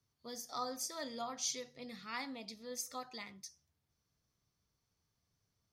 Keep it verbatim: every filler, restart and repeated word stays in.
was also a lordship in high medieval Scotland.